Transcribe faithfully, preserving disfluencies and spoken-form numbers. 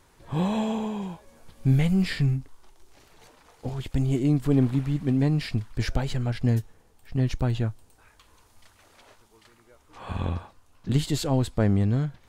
Oh, Menschen. Oh, ich bin hier irgendwo in einem Gebiet mit Menschen. Wir speichern mal schnell. Schnell Speicher. Oh, Licht ist aus bei mir, ne?